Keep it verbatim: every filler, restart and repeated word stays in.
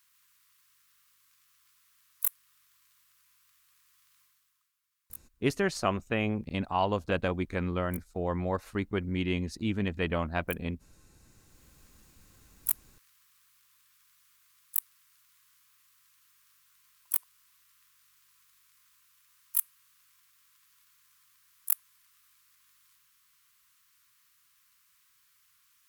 Is there something in all of that that we can learn for more frequent meetings, even if they don't happen in?